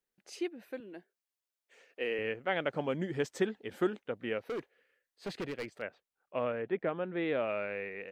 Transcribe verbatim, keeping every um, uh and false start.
tippe følgende? Øh, hver gang der kommer en ny hest til, et føl, der bliver født, så skal det registreres. Og det gør man ved at